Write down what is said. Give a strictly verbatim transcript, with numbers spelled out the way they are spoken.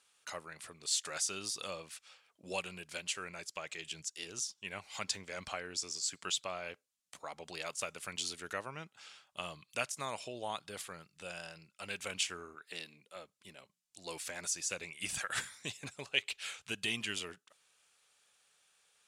recovering from the stresses of what an adventure in Night's Black Agents is, you know, hunting vampires as a super spy, probably outside the fringes of your government. Um, that's not a whole lot different than an adventure in a, you know, low fantasy setting either. You know, like the dangers are